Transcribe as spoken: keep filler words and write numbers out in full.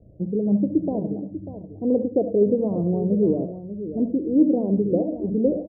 എങ്കിലും നമുക്ക് കിട്ടാറില്ല. നമ്മളിത് സെപ്പറേറ്റ് വാങ്ങുകയാണ് ചെയ്യാറ്. നമുക്ക് ഈ ബ്രാൻഡിൽ ഇതിൽ